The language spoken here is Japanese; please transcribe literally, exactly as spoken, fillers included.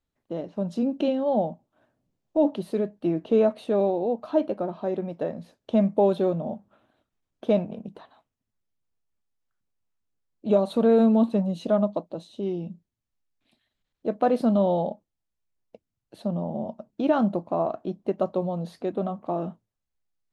で、その人権を放棄するっていう契約書を書いてから入るみたいです。憲法上の権利みたいな。いや、それも全然知らなかったし、やっぱりその、その、イランとか行ってたと思うんですけど、なんか、